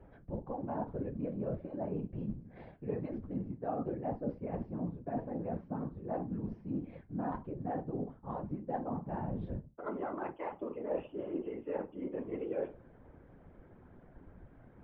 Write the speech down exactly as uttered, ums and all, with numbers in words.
pour combattre le myriophylle à épis. Le vice-président de l'Association du bassin versant du lac Bloussy, Marc Nadeau, en dit davantage. Premièrement, cartographier les herbiers de myriophylle.